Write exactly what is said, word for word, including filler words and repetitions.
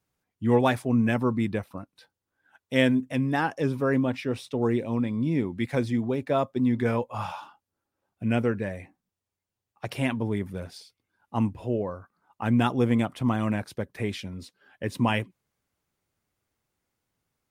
Your life will never be different. And, and that is very much your story owning you, because you wake up and you go, oh, another day. I can't believe this. I'm poor. I'm not living up to my own expectations. It's my